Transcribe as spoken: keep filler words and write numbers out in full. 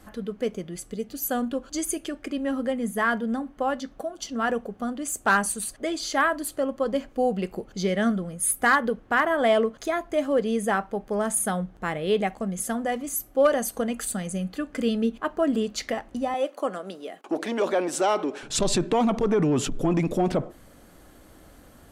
do P T do Espírito Santo disse que o crime organizado não pode continuar ocupando espaços deixados pelo poder público, gerando um estado paralelo que aterroriza a população. Para ele, a comissão deve expor as conexões entre o crime, a política e a economia. O crime organizado só se torna poderoso quando encontra